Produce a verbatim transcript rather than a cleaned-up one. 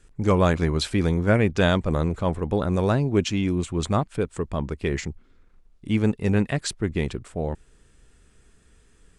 Golightly was feeling very damp and uncomfortable, and the language he used was not fit for publication, even in an expurgated form.